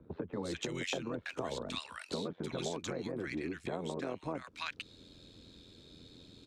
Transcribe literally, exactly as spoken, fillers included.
situation, situation and risk tolerance. To listen to more great interviews, download our podcast.